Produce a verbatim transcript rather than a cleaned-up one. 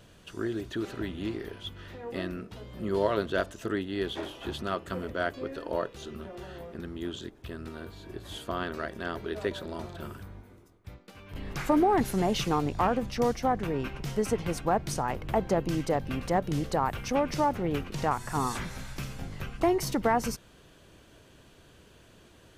It's really two or three years. And New Orleans, after three years, is just now coming back with the arts and the, and the music, and it's, it's fine right now, but it takes a long time. For more information on the art of George Rodrigue, visit his website at w w w dot george rodrigue dot com. Thanks to Brazos